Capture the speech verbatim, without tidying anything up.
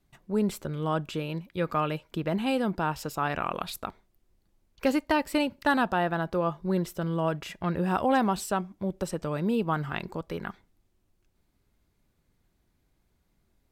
Winston Lodgeen, joka oli kivenheiton päässä sairaalasta. Käsittääkseni tänä päivänä tuo Winston Lodge on yhä olemassa, mutta se toimii vanhainkotina.